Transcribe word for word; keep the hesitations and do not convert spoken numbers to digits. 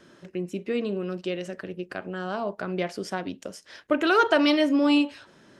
al principio y ninguno quiere sacrificar nada o cambiar sus hábitos. Porque luego también es muy,